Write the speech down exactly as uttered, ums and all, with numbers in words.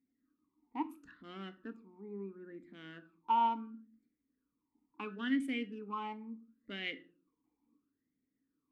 That's tough. That's really, really tough. Um, I want to say V one, but